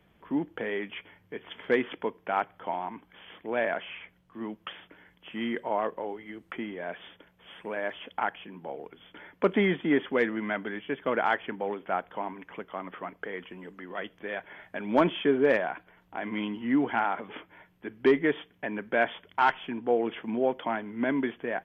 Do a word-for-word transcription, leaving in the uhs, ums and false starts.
group page. It's facebook.com slash groups, G R O U P S, slash Action Bowlers. But the easiest way to remember it is just go to action bowlers dot com and click on the front page, and you'll be right there. And once you're there, I mean, you have the biggest and the best Action Bowlers from all time members there